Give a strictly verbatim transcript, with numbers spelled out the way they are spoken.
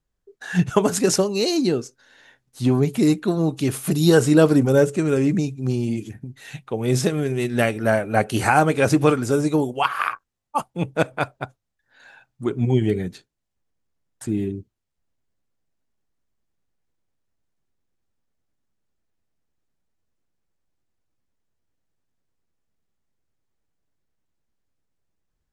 No, más que son ellos. Yo me quedé como que fría así la primera vez que me la vi, mi, mi, como dice, mi- mi- la, la, la quijada me quedó así por el así como, ¡guau! Fue muy bien hecho. Sí,